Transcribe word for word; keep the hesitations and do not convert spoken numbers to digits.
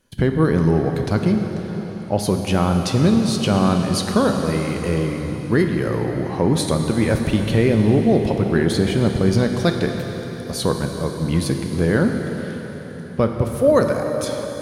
Paper in Louisville, Kentucky. Also John Timmons. John is currently a radio host on W F P K in Louisville, a public radio station that plays an eclectic assortment of music there. But before that,